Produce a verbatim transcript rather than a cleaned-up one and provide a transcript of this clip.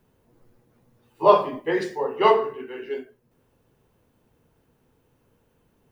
Fluffy Baseboard Yogurt Division